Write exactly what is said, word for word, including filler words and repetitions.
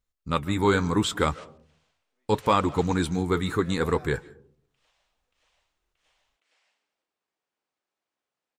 nad vývojem Ruska od pádu komunismu ve východní Evropě.